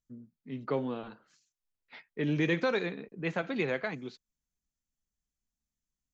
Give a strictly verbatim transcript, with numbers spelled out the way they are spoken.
incómoda. El director eh, de esa peli es de acá, incluso.